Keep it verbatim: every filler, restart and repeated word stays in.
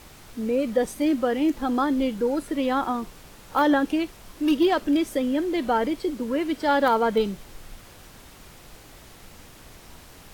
में दसें ब'रें थमां निर्दोस रेहा आं, हालां-के मिगी अपने संयम दे बारे च दुए विचार आवा दे न।